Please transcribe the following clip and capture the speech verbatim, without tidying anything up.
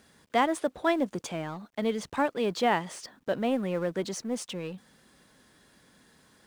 That is the point of the tale, and it is partly a jest, but mainly a religious mystery.